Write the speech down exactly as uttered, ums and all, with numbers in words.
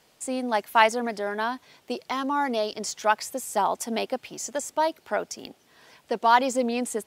Like Pfizer Moderna, the mRNA instructs the cell to make a piece of the spike protein. The body's immune system